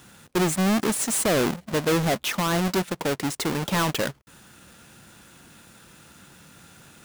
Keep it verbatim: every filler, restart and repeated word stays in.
It is needless to say that they had trying difficulties to encounter.